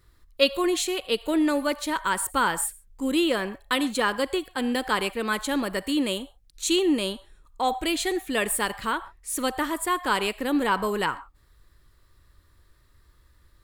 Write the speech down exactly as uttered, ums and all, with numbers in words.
एकोणीसशे एकोणनव्वदच्या आसपास कुरियन आणि जागतिक अन्न कार्यक्रमाच्या मदतीने चीनने ऑपरेशन फ्लडसारखा स्वतहाचा कार्यक्रम राबवला.